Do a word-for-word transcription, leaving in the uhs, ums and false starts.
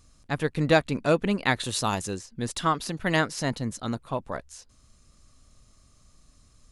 After conducting opening exercises, Miz Thompson pronounced sentence on the culprits.